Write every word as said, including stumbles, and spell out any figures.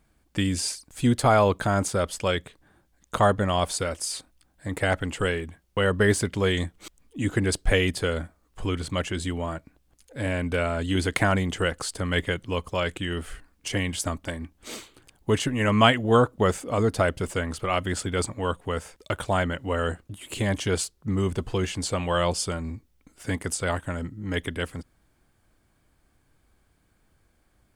these futile concepts like carbon offsets and cap and trade, where basically you can just pay to pollute as much as you want and uh, use accounting tricks to make it look like you've changed something, which, you know, might work with other types of things, but obviously doesn't work with a climate where you can't just move the pollution somewhere else and think it's not going to make a difference.